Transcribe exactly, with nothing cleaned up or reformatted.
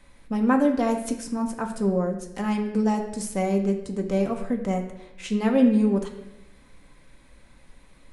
My mother died six months afterwards, and I am glad to say that to the day of her death, she never knew what